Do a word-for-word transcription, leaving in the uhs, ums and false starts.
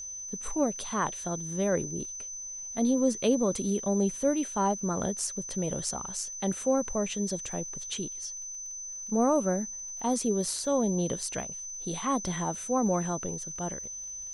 The poor cat felt very weak, and he was able to eat only thirty-five mullets with tomato sauce and four portions of tripe with cheese. Moreover, as he was so in need of strength, he had to have four more helpings of butter.